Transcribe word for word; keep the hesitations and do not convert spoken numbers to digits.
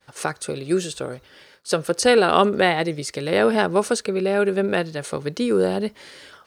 faktuelle user story, som fortæller om, hvad er det, vi skal lave her, hvorfor skal vi lave det, hvem er det, der får værdi ud af det,